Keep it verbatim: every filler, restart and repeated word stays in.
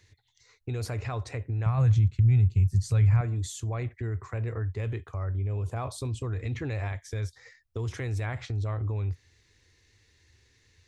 You know, it's like how technology communicates. It's like how you swipe your credit or debit card. You know, without some sort of internet access, those transactions aren't going